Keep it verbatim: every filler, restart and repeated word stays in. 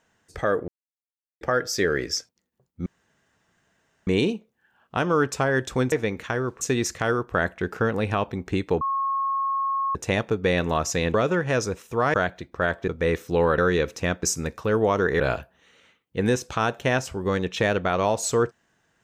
Part part series. Me? I'm a retired Twin Chiro- Cities chiropractor currently helping people in Tampa Bay and Los Angeles. My brother has a thriving practice in the Bay, Florida area of Tampa in the Clearwater area. In this podcast, we're going to chat about all sorts